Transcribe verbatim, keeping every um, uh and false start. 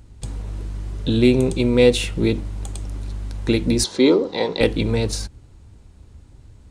link image with, click this field and add image.